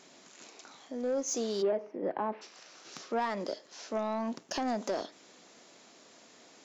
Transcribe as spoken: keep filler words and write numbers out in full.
Lucy is a friend from Canada.